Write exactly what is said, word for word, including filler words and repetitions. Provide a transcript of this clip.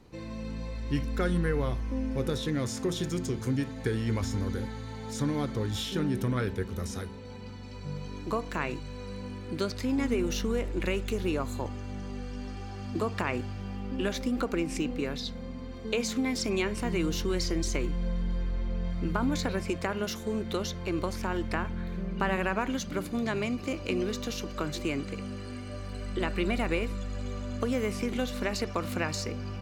いっかいめは私が少しずつ区切って言いますので、その後一緒に唱えてください。Gokai, doctrina de Usue Reiki Ryojo. Gokai, los cinco principios. Es una enseñanza de Usue Sensei. Vamos a recitarlos juntos en voz alta para grabarlos profundamente en nuestro subconsciente. La primera vez voy a decirlos frase por frase